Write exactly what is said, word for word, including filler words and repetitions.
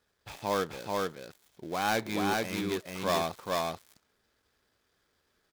Harvest, Harvest, Wagyu, Wagyu Angus cross, cross.